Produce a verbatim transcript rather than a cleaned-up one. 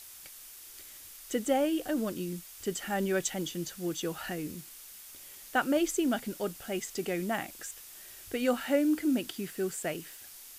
Today, I want you to turn your attention towards your home. That may seem like an odd place to go next, but your home can make you feel safe.